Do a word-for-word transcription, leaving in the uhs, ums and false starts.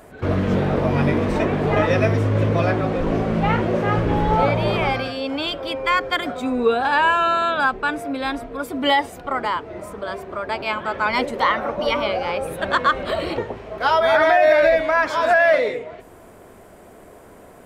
Jadi hari ini kita terjual delapan, sembilan, sepuluh, sebelas produk. sebelas produk yang totalnya jutaan rupiah ya guys. Kami dari Mas